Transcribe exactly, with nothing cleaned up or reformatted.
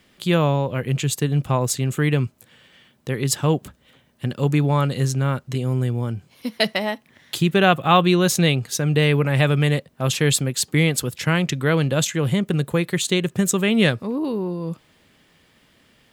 y'all are interested in policy and freedom. There is hope, and Obi-Wan is not the only one. Keep it up. I'll be listening. Someday when I have a minute, I'll share some experience with trying to grow industrial hemp in the Quaker state of Pennsylvania. Ooh.